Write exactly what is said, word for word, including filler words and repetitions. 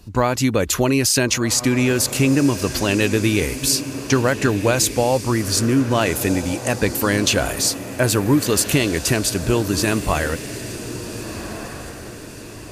Brought to you by twentieth Century Studios' Kingdom of the Planet of the Apes. Director Wes Ball breathes new life into the epic franchise as a ruthless king attempts to build his empire